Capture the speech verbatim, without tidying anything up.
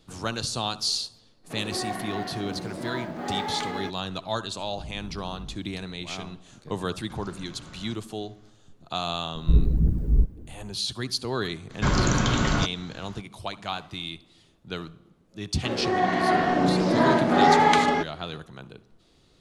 Renaissance fantasy feel to it. It's got a very deep storyline. The art is all hand-drawn two D animation wow. okay. over a three-quarter view. It's beautiful. Um, and it's just a great story. And it's a game. I don't think it quite got the the, the attention it deserves. So if you're looking for that sort of story, I highly recommend it.